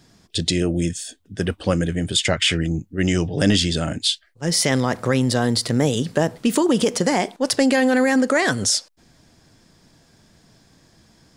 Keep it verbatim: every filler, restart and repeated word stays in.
to deal with the deployment of infrastructure in renewable energy zones. Those sound like green zones to me, but before we get to that, what's been going on around the grounds?